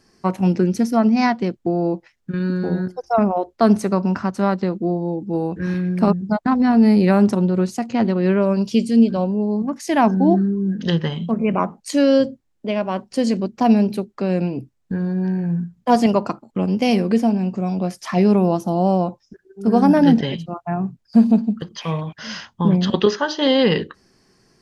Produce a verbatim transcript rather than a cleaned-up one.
정도는 최소한 해야 되고, 뭐 음, 최소한 어떤 직업은 가져야 되고, 뭐 음, 결혼을 하면은 이런 정도로 시작해야 되고, 이런 기준이 너무 확실하고 음, 네네. 거기에 맞추 내가 맞추지 못하면 조금 음, 떨어진 것 같고, 그런데 여기서는 그런 거에서 자유로워서 그거 음, 하나는 되게 네네. 좋아요. 그쵸. 어, 네. 저도 사실